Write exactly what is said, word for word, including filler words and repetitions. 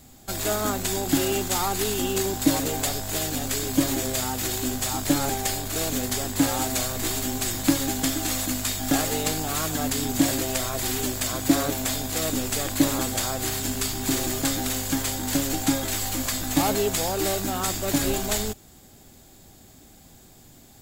योगे भारी उतारे दर्शन आदि दादा शंकर जटाधरी करे नाम हरि भले आदि दादा शंकर जटाधरी हरि भोलेनाथ के मन